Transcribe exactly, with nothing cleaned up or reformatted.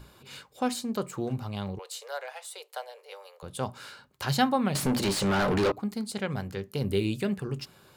훨씬 더 좋은 방향으로 진화를 할 수 있다는 내용인 거죠. 다시 한번 말씀드리지만 우리가 콘텐츠를 만들 때 내 의견 별로 주...